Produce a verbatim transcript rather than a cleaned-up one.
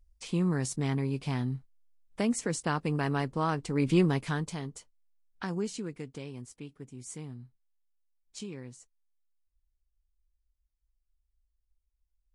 humorous manner you can. Thanks for stopping by my blog to review my content. I wish you a good day and speak with you soon. Cheers.